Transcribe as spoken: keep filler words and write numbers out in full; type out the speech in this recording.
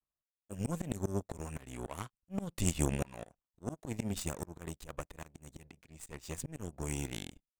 Ũmũthĩ nĩ gũgũkorwo na riũa, no ti ihiũ mũno. Gũkũ ithimi cia ũrugarĩ ikĩambatĩra nginyagia degree Celsius mĩrongo ĩrĩ.